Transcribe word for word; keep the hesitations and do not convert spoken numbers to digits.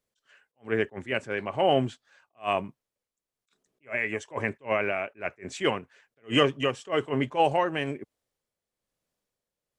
hombres de confianza de Mahomes, um, ellos cogen toda la, la atención. Pero yo, yo estoy con Mecole Hardman.